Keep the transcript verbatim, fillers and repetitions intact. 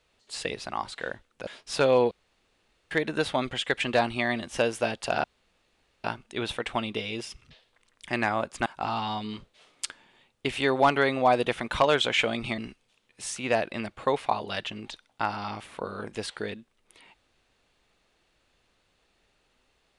saves an Oscar. So created this one prescription down here, and it says that uh, uh, it was for twenty days, and now it's not. Um, if you're wondering why the different colors are showing here, see that in the profile legend uh, for this grid.